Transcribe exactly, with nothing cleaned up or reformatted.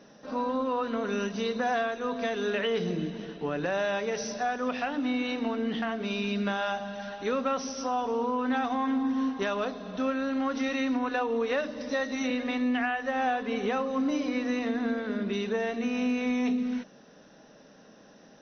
تكون الجبال كالعهن ولا يسأل حميم حميما يبصرونهم يود المجرم لو يفتدي من عذاب يومئذ ببنيه